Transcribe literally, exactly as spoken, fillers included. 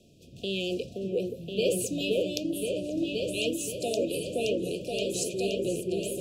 And with this, my friends, I started my first business.